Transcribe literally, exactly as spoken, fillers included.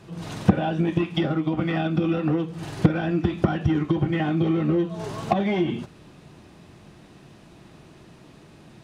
राजनीतिज्ञहरूको पनि आन्दोलन हो, राजनीतिक पार्टीहरूको पनि आन्दोलन हो। अघि